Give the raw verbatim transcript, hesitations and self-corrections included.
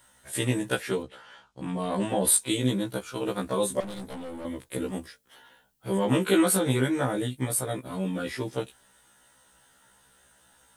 عارفين ان انت في شغل. هم هم واثقين ان انت في شغل، فانت غصب عنك انت ما ما- ما بتكلمهمش. هو ممكن مثلا يرن عليك مثلا او ما يشوفك